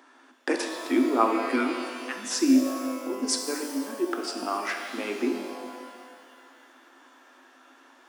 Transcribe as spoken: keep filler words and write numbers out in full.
Let's do our go and see who this very merry personage may be.